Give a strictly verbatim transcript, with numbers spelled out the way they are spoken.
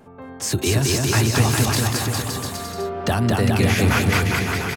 Zuerst ein Duft, dann der Geschmack.